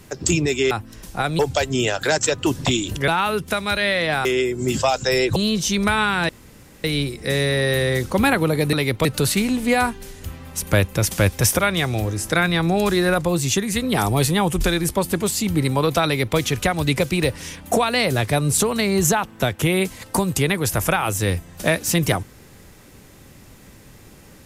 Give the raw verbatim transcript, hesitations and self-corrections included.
mattine che Ami- compagnia, grazie a tutti. Alta marea. E mi fate amici mai. Eh, com'era quella che, che poi ha detto Silvia? Aspetta, aspetta, strani amori, strani amori della Pausì, ce li segniamo, eh, segniamo tutte le risposte possibili in modo tale che poi cerchiamo di capire qual è la canzone esatta che contiene questa frase. Eh, sentiamo.